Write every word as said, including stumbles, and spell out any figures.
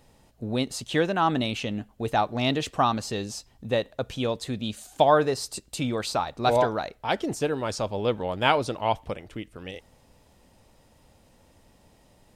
win, secure the nomination with outlandish promises that appeal to the farthest to your side, left well, or right. I consider myself a liberal, and that was an off-putting tweet for me.